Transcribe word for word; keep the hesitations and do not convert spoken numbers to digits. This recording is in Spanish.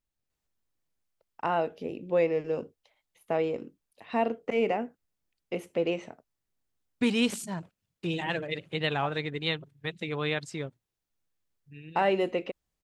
Ah, ok, bueno, no, está bien. Jartera es pereza. Pereza. Claro, era, era la otra que tenía en mente que podía haber sido. Mm, Ay, no te queda.